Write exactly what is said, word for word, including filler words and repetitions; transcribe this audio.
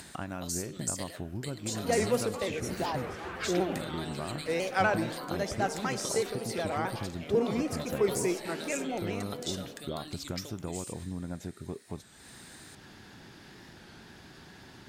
einer seltenen, aber vorübergehenden e aí você pega a cidade como é, Arari, uma das cidades mais secas do Ceará, por um índice que foi feito naquele momento. Und ja, das Ganze dauert auch nur eine ganze kurze